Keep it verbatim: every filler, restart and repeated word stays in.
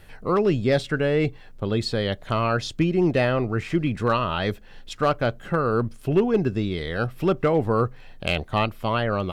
Early yesterday, police say a car speeding down Raschuti Drive struck a curb, flew into the air, flipped over, and caught fire on the